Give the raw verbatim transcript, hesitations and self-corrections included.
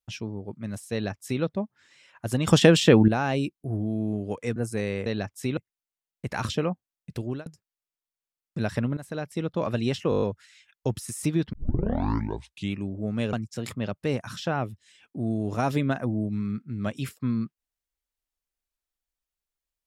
שהוא מנסה להציל אותו, אז אני חושב שאולי הוא רואה בזה להציל את אח שלו, את רולד, ולכן הוא מנסה להציל אותו, אבל יש לו אובססיביות, כאילו הוא אומר, אני צריך מרפא, עכשיו, הוא רב עם, הוא מעיף